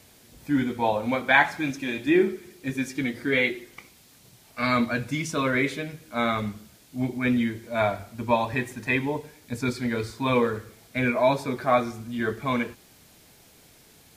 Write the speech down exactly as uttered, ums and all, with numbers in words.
through the ball. And what backspin is going to do is it's going to create um, a deceleration um, w when you uh, the ball hits the table, and so it's going to go slower, and it also causes your opponent